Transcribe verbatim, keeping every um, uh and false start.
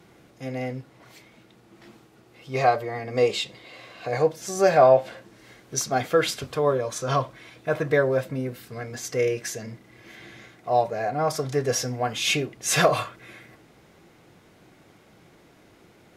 and then you have your animation. I hope this is a help. This is my first tutorial, so you have to bear with me for my mistakes and all that. And I also did this in one shoot, so